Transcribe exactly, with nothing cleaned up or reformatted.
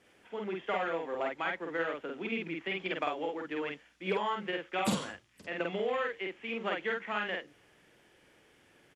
when we start over. Like Mike Rivero says, we need to be thinking about what we're doing beyond this government. And the more it seems like you're trying to